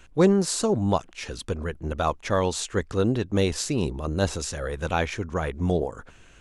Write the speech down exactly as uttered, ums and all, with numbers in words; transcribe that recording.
When so much has been written about Charles Strickland, it may seem unnecessary that I should write more.